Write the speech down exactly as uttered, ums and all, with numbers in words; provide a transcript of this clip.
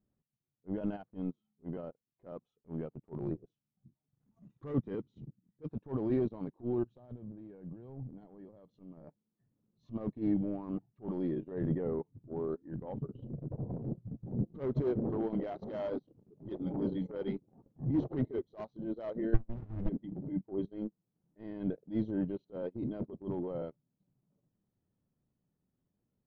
We've got napkins, we've got cups, and we've got the tortillas. Pro tips, put the tortillas on the cooler side of the uh, grill, and that way you'll have some uh, smoky, warm tortillas ready to go for your golfers. Pro tip for oil and gas guys, getting the glizzies ready. Use pre-cooked sausages out here to give people food poisoning, and these are just uh, heating up with little uh,